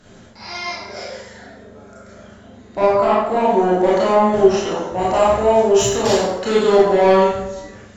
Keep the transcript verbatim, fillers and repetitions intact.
По какому? Потому что. По такому что? Ты другой.